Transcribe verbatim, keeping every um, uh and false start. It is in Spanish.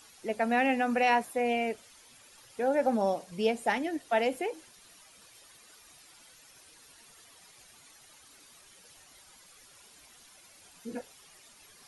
le cambiaron el nombre hace, creo que como diez años, me parece.